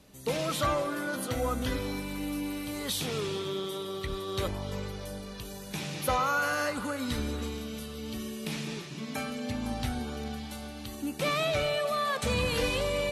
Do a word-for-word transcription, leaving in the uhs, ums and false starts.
多少日子我迷失在回忆里，你给